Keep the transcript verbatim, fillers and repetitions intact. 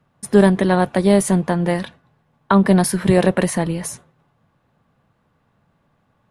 Durante la batalla de Santander, aunque no sufrió represalias.